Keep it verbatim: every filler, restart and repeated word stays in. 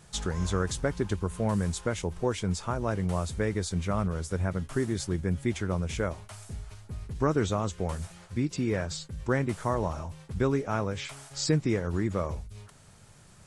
Strings are expected to perform in special portions highlighting Las Vegas and genres that haven't previously been featured on the show. Brothers Osborne, B T S, Brandi Carlile, Billie Eilish, Cynthia Erivo,